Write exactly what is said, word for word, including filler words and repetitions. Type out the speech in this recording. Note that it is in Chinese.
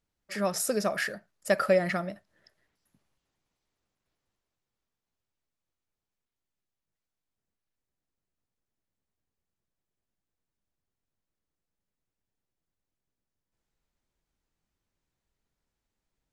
至少四个小时在科研上面。